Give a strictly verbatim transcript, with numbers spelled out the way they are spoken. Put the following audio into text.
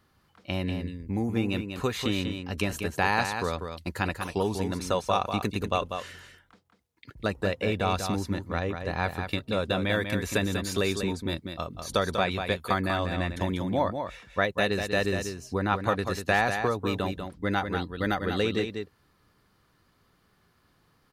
and, and moving and pushing against the diaspora and kind of closing themselves off. You can think about like the A D O S movement, right? The African, uh, the American Descendant of Slaves movement, uh, started by Yvette Carnell and Antonio Moore, right? That is, that is, we're not part of this diaspora. We don't, we're not, we're not related.